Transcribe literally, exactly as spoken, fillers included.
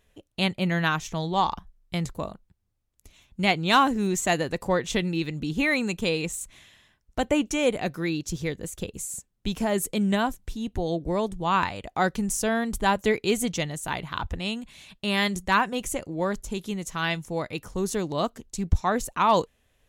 and international law, end quote. Netanyahu said that the court shouldn't even be hearing the case, but they did agree to hear this case because enough people worldwide are concerned that there is a genocide happening, and that makes it worth taking the time for a closer look to parse out